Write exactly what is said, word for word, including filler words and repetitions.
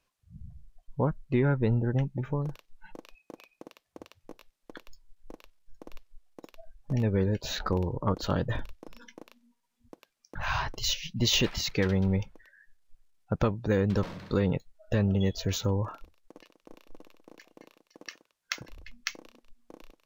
What? Do you have internet before? Anyway, let's go outside. This this shit is scaring me. I'll probably end up playing it ten minutes or so.